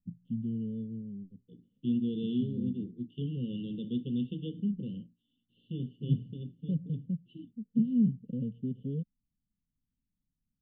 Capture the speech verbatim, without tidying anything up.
Do... Pendurei o, o kimono, ainda bem que eu nem cheguei a comprar. É, foi, foi